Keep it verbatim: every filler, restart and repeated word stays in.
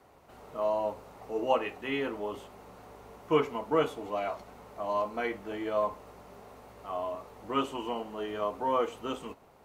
Uh, well, what it did was push my bristles out. Uh, made the uh, uh, bristles on the uh, brush, this one's